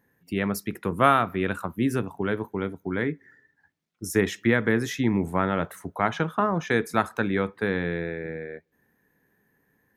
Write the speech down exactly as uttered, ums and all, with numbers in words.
תהיה מספיק טובה, ויהיה לך ויזה וכו' וכו' וכו'. זה השפיע באיזושהי מובן על התפוקה שלך, או שהצלחת להיות...